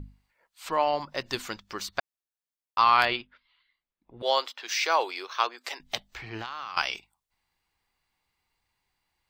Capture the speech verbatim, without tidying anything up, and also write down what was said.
from a different perspective. I want to show you how you can apply